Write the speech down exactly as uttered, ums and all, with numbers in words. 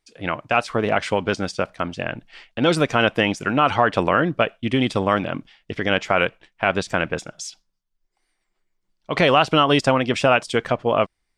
you know, that's where the actual business stuff comes in. And those are the kind of things that are not hard to learn, but you do need to learn them if you're going to try to have this kind of business. Okay, last but not least, I want to give shout outs to a couple of